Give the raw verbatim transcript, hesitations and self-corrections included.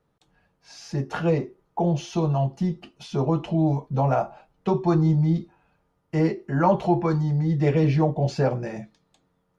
Ces traits consonantiques se retrouvent dans la toponymie et l'anthroponymie des régions concernées.